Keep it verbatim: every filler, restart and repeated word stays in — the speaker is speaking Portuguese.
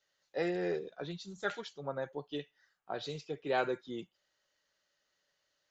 é, a gente não se acostuma, né? Porque a gente que é criado aqui